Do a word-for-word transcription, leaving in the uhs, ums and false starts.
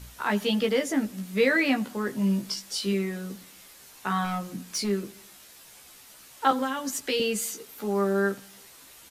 I think it is very important to um, to allow space for